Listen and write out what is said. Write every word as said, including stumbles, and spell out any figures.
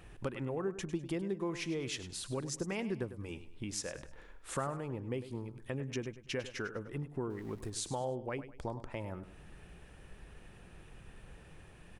But in order to begin negotiations, what is demanded of me, he said, frowning and making an energetic gesture of inquiry with his small, white, plump hand.